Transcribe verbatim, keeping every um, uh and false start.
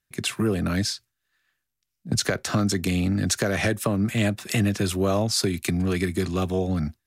It's really nice. It's got tons of gain. It's got a headphone amp in it as well, so you can really get a good level and